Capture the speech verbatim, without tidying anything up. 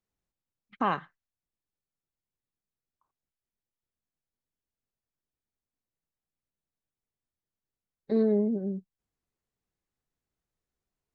ค่ะอืม